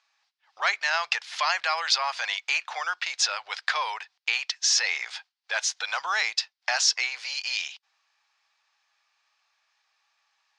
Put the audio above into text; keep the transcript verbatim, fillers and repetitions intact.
Right now, get five dollars off any eight-corner pizza with code eight save. That's the number eight, S A V E.